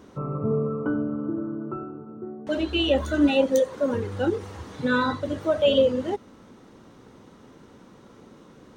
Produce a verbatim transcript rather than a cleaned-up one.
Pudugai FM நேயர்களுக்கு வணக்கம். நான் புதுக்கோட்டையிலிருந்து